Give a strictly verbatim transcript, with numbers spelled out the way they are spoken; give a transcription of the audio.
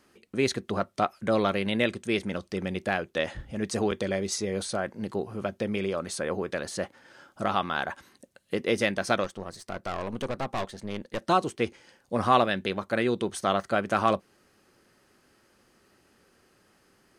viisikymmentätuhatta dollaria, niin neljäkymmentäviisi minuuttia meni täyteen. Ja nyt se huitelee vissiin jossain niin kuin hyvä, ettei miljoonissa jo huitele se rahamäärä. Et ei sentään sadoista tuhansista taitaa olla, mutta joka tapauksessa niin, ja taatusti on halvempi, vaikka ne YouTube-starat kai pitää halpaa.